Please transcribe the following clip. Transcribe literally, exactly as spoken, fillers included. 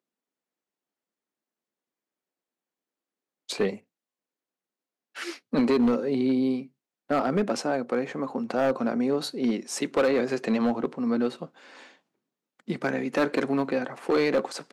Sí, entiendo. Y no, a mí me pasaba que por ahí yo me juntaba con amigos y sí, por ahí a veces teníamos grupo numeroso y para evitar que alguno quedara fuera, cosas